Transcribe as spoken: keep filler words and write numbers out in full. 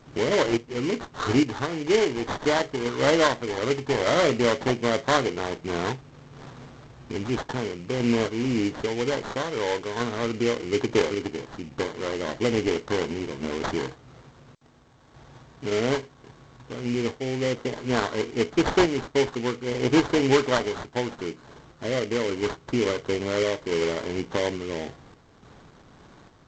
Well, it, it looks he'd hung in, extracted it right off of there. Look at that. All right, I'll take my pocket knife now and just kind of bend that lead. So with that solder all gone, I ought to be able to, look at that, look at that. He bent right off. Let me get a pair of needle nose here. All right. So I can get a hold of that thing. Now, if this thing is supposed to work, if this thing worked like it's supposed to, I ought to be able to just peel that thing right off there without any problem at all.